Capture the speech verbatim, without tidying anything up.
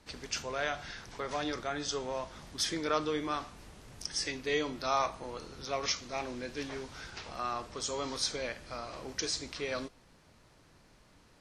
Beach Voleja, koje je Vanja organizovao u svim gradovima sa idejom da završnog dana u nedelju pozovemo sve učesnike.